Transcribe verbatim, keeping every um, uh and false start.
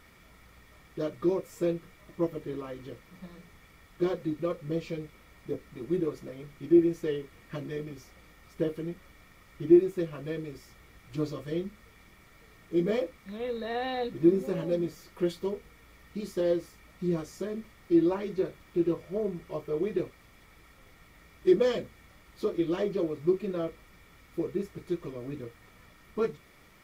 that God sent Prophet Elijah. Mm-hmm. God did not mention the, the widow's name. He didn't say her name is Stephanie. He didn't say her name is Josephine. Amen? Amen. He didn't say her name is Crystal. He says he has sent Elijah to the home of a widow. Amen. So Elijah was looking out for this particular widow. But